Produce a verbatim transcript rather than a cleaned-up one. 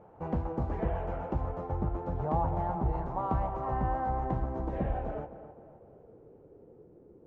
Your hand in my hand.